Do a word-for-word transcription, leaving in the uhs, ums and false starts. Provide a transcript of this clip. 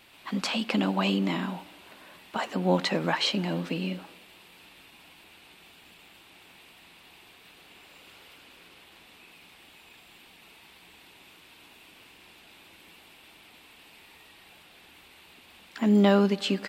and taken away now by the water rushing over you. And know that you